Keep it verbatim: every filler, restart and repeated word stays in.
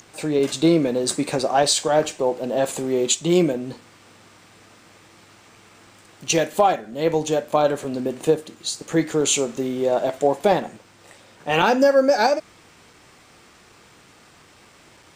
three H Demon is because I scratch built an F three H Demon jet fighter, naval jet fighter from the mid fifties, the precursor of the uh, F four Phantom. And I've never met... I haven't